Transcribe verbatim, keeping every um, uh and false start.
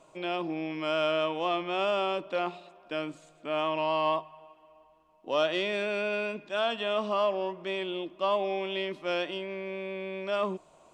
بينهما وما تحت الثرى وإن تجهر بالقول فإنه